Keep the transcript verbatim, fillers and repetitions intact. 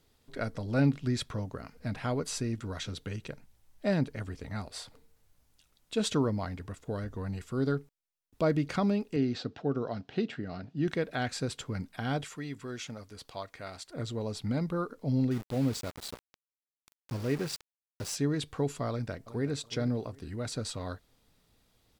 at the Lend-Lease program and how it saved Russia's bacon, and everything else. Just a reminder before I go any further, by becoming a supporter on Patreon, you get access to an ad-free version of this podcast as well as member-only bonus episodes. The latest, a series profiling that greatest general of the U S S R,